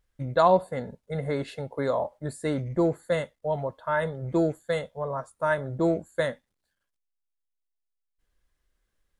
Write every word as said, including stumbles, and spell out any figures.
dolphin in Haitian Creole. You say dauphin one more time, dauphin one last time, dauphin.